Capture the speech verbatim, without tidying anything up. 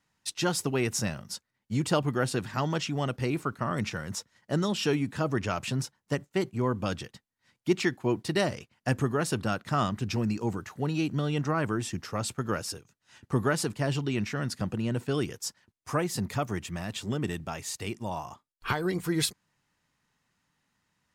It's just the way it sounds. You tell Progressive how much you want to pay for car insurance, and they'll show you coverage options that fit your budget. Get your quote today at Progressive dot com to join the over twenty-eight million drivers who trust Progressive. Progressive Casualty Insurance Company and Affiliates. Price and coverage match limited by state law. Hiring for your...